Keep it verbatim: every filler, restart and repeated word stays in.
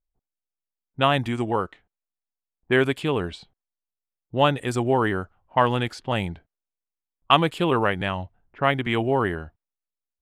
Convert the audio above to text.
Nine do the work. They're the killers. One is a warrior, Harlan explained. I'm a killer right now, trying to be a warrior.